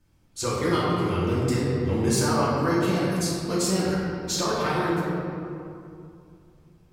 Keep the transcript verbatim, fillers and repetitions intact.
So if you're not looking on LinkedIn, you'll miss out on great candidates like Sandra. Start hiring.